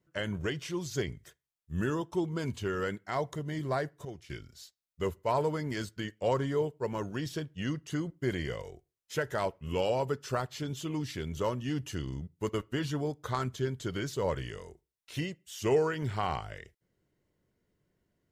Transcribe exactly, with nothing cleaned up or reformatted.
and Rachel Zink, Miracle Mentor and Alchemy Life Coaches. The following is the audio from a recent YouTube video. Check out Law of Attraction Solutions on YouTube for the visual content to this audio. Keep soaring high.